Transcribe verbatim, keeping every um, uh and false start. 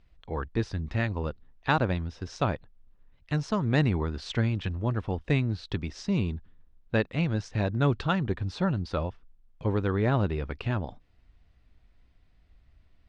or disentangle it, out of Amos's sight. And so many were the strange and wonderful things to be seen that Amos had no time to concern himself over the reality of a camel.